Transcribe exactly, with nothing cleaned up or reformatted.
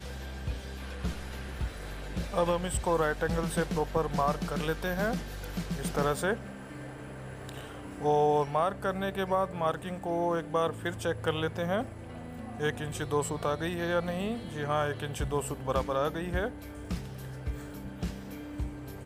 अब हम इसको राइट एंगल से प्रॉपर मार्क कर लेते हैं इस तरह से। और मार्क करने के बाद मार्किंग को एक बार फिर चेक कर लेते हैं, एक इंची दो सूत आ गई है या नहीं। जी हाँ, एक इंची दो सूत बराबर आ गई है।